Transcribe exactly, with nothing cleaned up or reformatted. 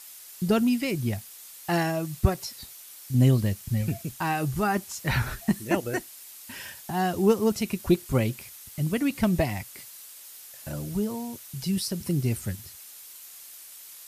Dormivedia. Uh, but nailed it, nailed it. uh, but nailed it. Uh, we'll we'll take a quick break, and when we come back, uh, we'll do something different.